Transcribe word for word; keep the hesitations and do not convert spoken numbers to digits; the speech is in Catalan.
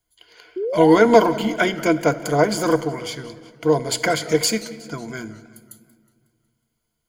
El govern marroquí ha intentat treballs de repoblació, però amb escàs èxit de moment.